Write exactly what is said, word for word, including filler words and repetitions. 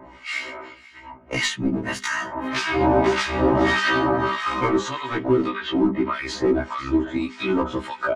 Es mi libertad. Con solo recuerdo de su última escena con Lucy, lo sofoca.